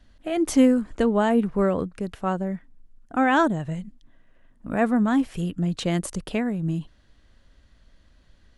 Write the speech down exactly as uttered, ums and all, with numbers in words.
Into the wide world, good father, or out of it, wherever my feet may chance to carry me.